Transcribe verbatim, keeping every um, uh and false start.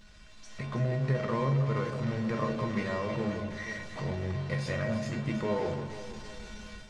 Es como un terror, pero es como un terror combinado con, con escenas así tipo